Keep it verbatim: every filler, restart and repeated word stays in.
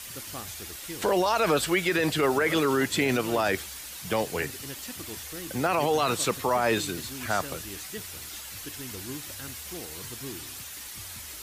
the faster the kill. For a lot of us, we get into a regular routine of life, don't we? In a typical spray, and not a whole lot of surprises happen. Between the roof and floor of the booth.